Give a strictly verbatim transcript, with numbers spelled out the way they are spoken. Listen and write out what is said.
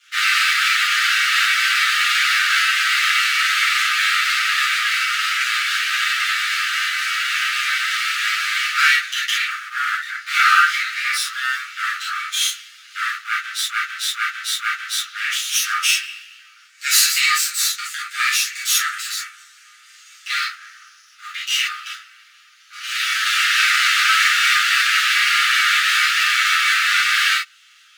This is the essence of compassion and service. God will be killed.